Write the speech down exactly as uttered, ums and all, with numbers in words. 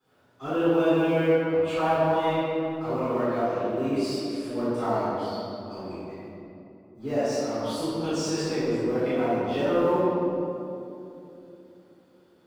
Under the weather, I'm traveling, I wanna work out at least four times a week. Yes, I'm super consistent with working out in general.